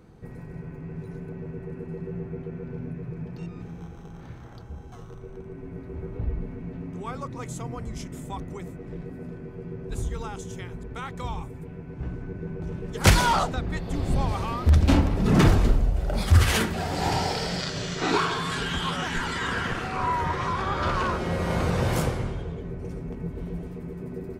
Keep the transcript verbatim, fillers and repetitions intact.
Do I look like someone you should fuck with? This is your last chance. Back off! You haven't that bit too far, huh?